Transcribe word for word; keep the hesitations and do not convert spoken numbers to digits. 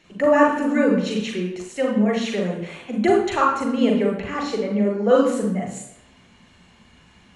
Go out of the room, she shrieked, still more shrilly, and don't talk to me of your passion and your loathsomeness.